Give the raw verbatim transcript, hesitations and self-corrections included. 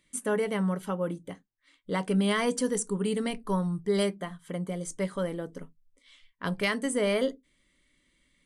Historia de amor favorita, la que me ha hecho descubrirme completa frente al espejo del otro. Aunque antes de él